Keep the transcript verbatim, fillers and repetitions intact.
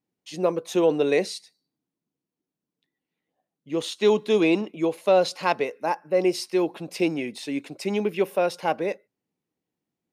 which is number two on the list, you're still doing your first habit. That then is still continued. So you continue with your first habit.